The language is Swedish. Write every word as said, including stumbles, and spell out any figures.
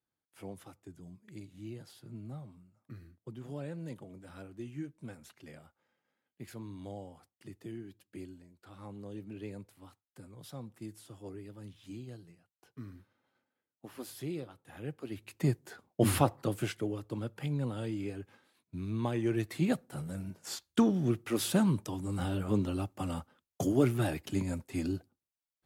från fattigdom i Jesu namn. Mm. Och du har än en gång det här, och det är djupt mänskliga. Liksom mat, lite utbildning, ta hand om rent vatten, och samtidigt så har du evangeliet. Mm. Och få se att det här är på riktigt. Och mm. fatta och förstå att de här pengarna ger majoriteten, en stor procent av de här hundralapparna går verkligen till